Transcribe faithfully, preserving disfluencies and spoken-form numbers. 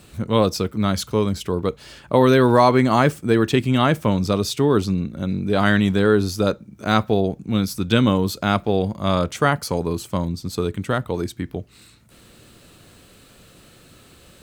well, it's a nice clothing store, but or they were robbing iPhone, they were taking iPhones out of stores, and, and the irony there is that Apple, when it's the demos, Apple uh, tracks all those phones, and so they can track all these people.